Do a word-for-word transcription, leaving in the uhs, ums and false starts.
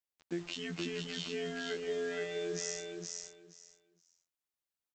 The Q Q Q is